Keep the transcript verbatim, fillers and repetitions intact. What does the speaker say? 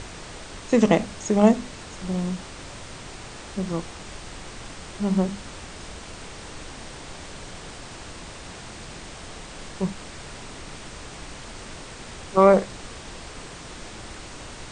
C'est vrai, c'est vrai. C'est vrai. C'est bon. Mhm. Ouais.